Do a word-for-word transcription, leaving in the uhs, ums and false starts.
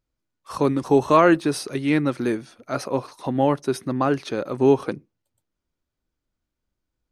Chun chomhghairdeas a dhéanamh libh as ó chomórtas na mailte a bhuachan.